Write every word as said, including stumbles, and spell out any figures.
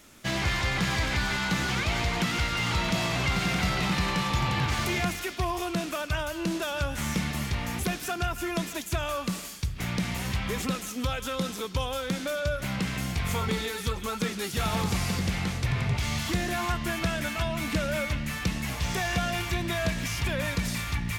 Die Erstgeborenen waren anders, selbst danach fiel uns nichts auf. Wir pflanzten weiter unsere Bäume, Familie sucht man sich nicht aus. Jeder hat denn einen Onkel, der allen Dinge gesteht.